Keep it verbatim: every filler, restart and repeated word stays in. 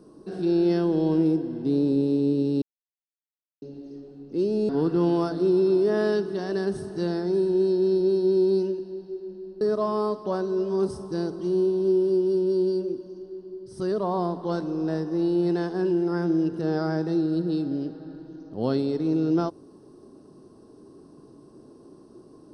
في يوم الدين نعبد وإياك نستعين صراط المستقيم صراط الذين أنعمت عليهم غير المغضوب